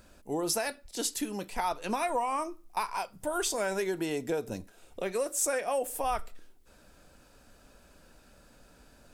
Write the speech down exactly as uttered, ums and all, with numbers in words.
Or is that just too macabre? Am I wrong? I, I, personally, I think it would be a good thing. Like, let's say, oh, fuck,